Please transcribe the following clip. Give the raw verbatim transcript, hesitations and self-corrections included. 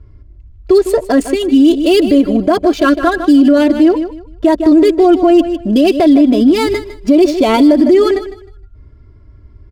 तुस असें गी एह् बेहूदा पोशाकां की लोआरदे ओ? क्या तुं'दे कोल कोई नेह् टल्ले नेईं हैन जेह्ड़े शैल लगदे होन?